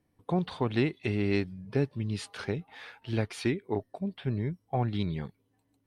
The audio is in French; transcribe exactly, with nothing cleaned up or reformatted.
Contrôler et d'administrer l'accès au contenu en ligne.